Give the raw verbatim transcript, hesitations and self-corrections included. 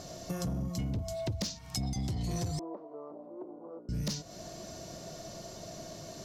Can't hold on to me.